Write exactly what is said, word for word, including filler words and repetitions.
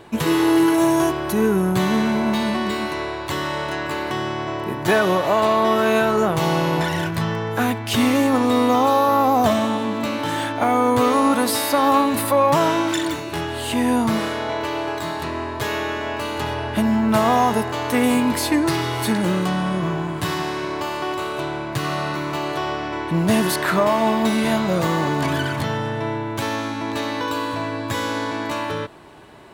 Gitu, they were all alone. I came along, I wrote a song for you, and all the things you do, and it was called Yellow.